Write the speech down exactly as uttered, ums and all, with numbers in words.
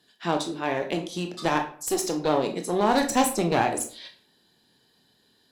how to hire and keep that system going. It's a lot of testing, guys.